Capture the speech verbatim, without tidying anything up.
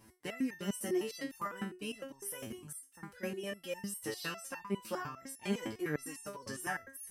They're your destination for unbeatable savings, from premium gifts to show-stopping flowers and irresistible desserts.